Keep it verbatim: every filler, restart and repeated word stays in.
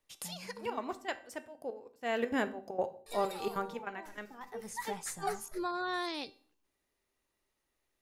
Joo, musta se, se puku, se lyhyen puku oli ihan kivan näköinen. That of espresso. So smart.